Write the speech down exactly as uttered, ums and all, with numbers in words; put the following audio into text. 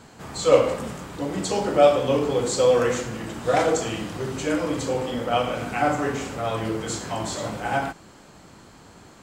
So, when we talk about the local acceleration due to gravity, we're generally talking about an average value of this constant at